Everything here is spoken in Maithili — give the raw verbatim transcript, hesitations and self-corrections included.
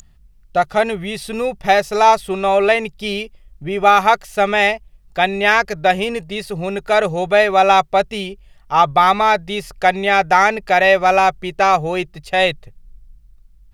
तखन विष्णु फैसला सुनओलनि कि विवाहक समय कन्याक दहिन दिस हुनकर होबयवला पति आ बामा दिस कन्यादान करयवला पिता होइत छथि।